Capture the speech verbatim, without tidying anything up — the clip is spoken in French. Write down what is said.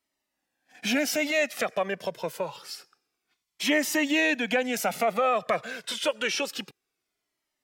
J'ai essayé de faire par mes propres forces. J'ai essayé de gagner sa faveur par toutes sortes de choses qui